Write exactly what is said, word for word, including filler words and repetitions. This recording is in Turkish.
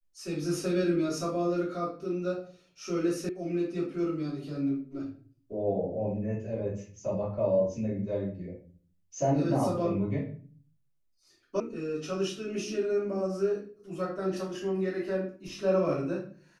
Sebze severim ya. Sabahları kalktığımda şöyle se- omlet yapıyorum yani kendime. O omlet, evet, sabah kahvaltısında güzel gidiyor. Sen ne Evet, sabah yaptın bugün? e, çalıştığım iş yerinden bazı uzaktan çalışmam gereken işler vardı.